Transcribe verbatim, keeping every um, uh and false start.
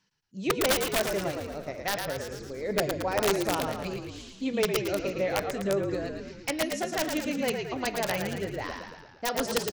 You may question, like, okay, that person's weird. Like, why are they bothering me? You may think, okay, they're up to no good. And then sometimes you think, like, oh my God, I needed that. That was just